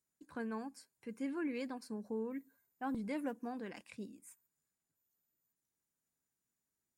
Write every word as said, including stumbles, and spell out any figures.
prenante peut évoluer dans son rôle lors du développement de la crise.